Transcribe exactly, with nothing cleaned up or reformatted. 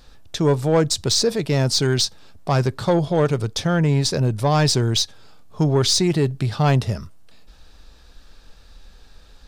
to avoid specific answers by the cohort of attorneys and advisors who were seated behind him.